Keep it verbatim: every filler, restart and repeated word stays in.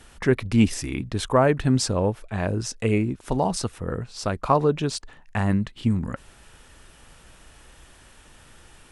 Trikdisi described himself as a philosopher, psychologist, and humorist.